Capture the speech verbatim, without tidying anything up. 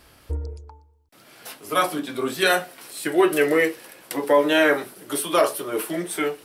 Здравствуйте, друзья! Сегодня мы выполняем государственную функцию.